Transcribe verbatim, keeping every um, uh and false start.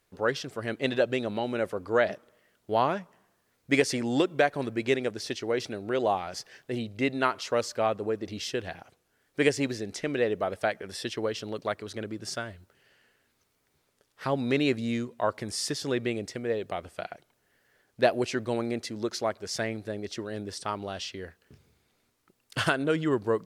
celebration for him ended up being a moment of regret. Why? Because he looked back on the beginning of the situation and realized that he did not trust God the way that he should have, because he was intimidated by the fact that the situation looked like it was going to be the same. How many of you are consistently being intimidated by the fact that what you're going into looks like the same thing that you were in this time last year? I know you were broke